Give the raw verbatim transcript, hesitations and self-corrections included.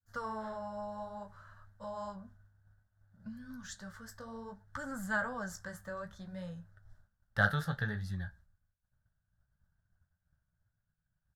o, o, nu știu, a fost o pânză roz peste ochii mei. Teatru sau televiziune?